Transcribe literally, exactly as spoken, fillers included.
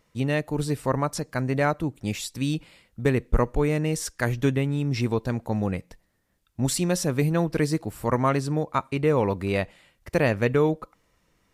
Jiné kurzy formace kandidátů kněžství byly propojeny s každodenním životem komunit. Musíme se vyhnout riziku formalismu a ideologie, které vedou k